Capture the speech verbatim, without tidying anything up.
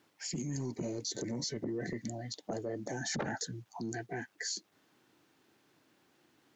Female birds can also be recognized by their dash pattern on their backs.